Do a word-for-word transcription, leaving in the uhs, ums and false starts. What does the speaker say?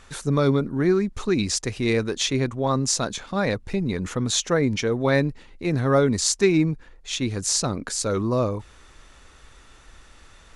for the moment really pleased to hear that she had won such high opinion from a stranger when, in her own esteem, she had sunk so low.